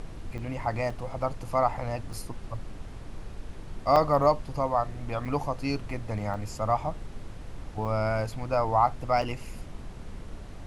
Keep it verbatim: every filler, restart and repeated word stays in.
كلوني حاجات، وحضرت فرح هناك بالصدفة. اه جربته طبعا، بيعملوه خطير جدا يعني الصراحة. واسمه ده، وقعدت بقى الف